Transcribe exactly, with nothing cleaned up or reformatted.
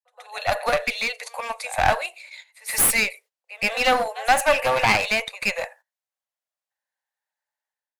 والاجواء بالليل بتكون لطيفه قوي في الصيف، جميله ومناسبه لجو العائلات وكده.